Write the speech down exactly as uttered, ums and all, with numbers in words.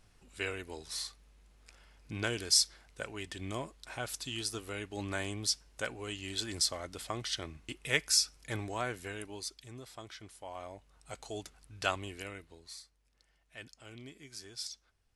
variables. Notice that we do not have to use the variable names that were used inside the function. The x and y variables in the function file are called dummy variables and only exist